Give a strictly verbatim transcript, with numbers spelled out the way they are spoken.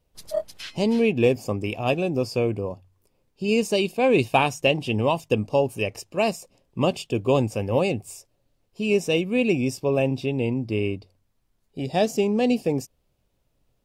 Henry lives on the island of Sodor. He is a very fast engine who often pulls the express, much to Gun's annoyance. He is a really useful engine indeed. He has seen many things.